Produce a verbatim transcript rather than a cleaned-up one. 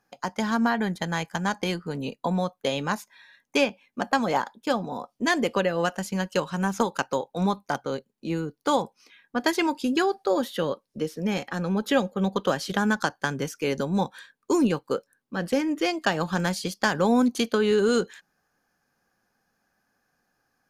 当てはまるんじゃないかなっていうふうに思っています。で、またもや今日もなんでこれを私が今日話そうかと思ったというと、私も起業当初ですね、あのもちろんこのことは知らなかったんですけれども、運よく、まあ、前々回お話ししたローンチという